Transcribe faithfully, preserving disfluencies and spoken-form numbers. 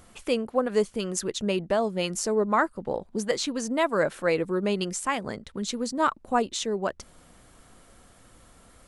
I think one of the things which made Belvane so remarkable was that she was never afraid of remaining silent when she was not quite sure what to